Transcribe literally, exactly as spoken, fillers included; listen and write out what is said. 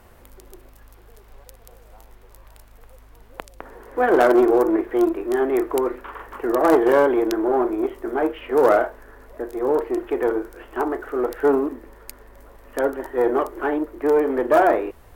Well, only ordinary feeding, only of course to rise early in the mornings to make sure that the horses get a stomach full of food so that they're not faint during the day.